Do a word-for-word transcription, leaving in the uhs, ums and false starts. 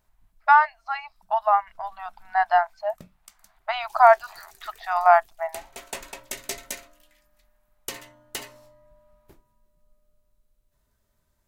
Ben zayıf olan oluyordum nedense. Ve yukarıda tutuyorlardı beni.